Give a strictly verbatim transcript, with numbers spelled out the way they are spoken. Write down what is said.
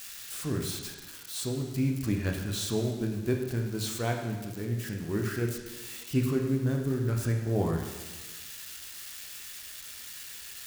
First, so deeply had his soul been dipped in this fragment of ancient worship, he could remember nothing more.